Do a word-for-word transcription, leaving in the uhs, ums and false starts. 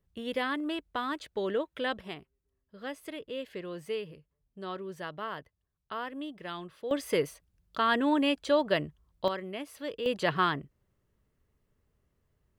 Iran में पाँच पोलो club हैं, ग़स्र ए फ़िरोज़ेह, नौरूज़ाबाद, आर्मी ग्राउंड फ़ोर्सेस, क़ानून ए चोगन और नेस्फ़ ए जहान।